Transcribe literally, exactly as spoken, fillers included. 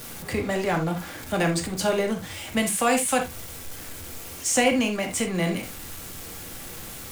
kø med alle de andre, når der man skal på toilettet. Men for, for sagde den ene mand til den anden,